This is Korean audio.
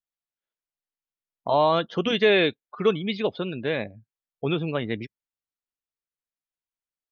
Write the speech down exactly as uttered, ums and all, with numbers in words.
아 저도 이제 그런 이미지가 없었는데 어느 순간 이제 미